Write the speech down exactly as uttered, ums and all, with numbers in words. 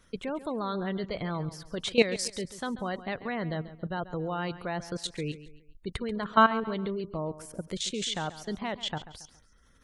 He drove along under the elms, which here stood somewhat at random about the wide, grassless street, between the high, windowy bulks of the shoe shops and hat shops.